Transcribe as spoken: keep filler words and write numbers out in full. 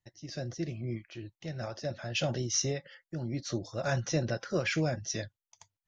在计算机领域指电脑键盘上的一些用于组合按键的特殊按键。